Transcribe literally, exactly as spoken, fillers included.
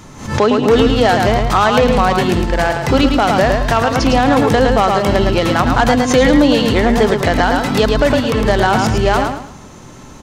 பொய் ஒல்லியாக ஆளே மாறியிருக்கிறார். குறிப்பாக கவர்ச்சியான உடல் பாகங்கள் எல்லாம் அதன் செழுமையை இழந்து விட்டதால் எப்படி இருந்த லாஸ்லியா